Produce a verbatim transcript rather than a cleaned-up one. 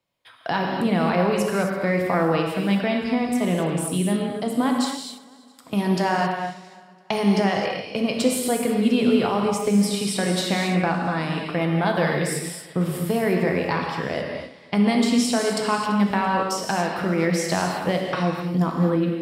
Uh, you know, I always grew up very far away from my grandparents. I didn't always see them as much. And, uh, and, uh, and it just like immediately all these things she started sharing about my grandmothers were very, very accurate. And then she started talking about uh, career stuff that I've not really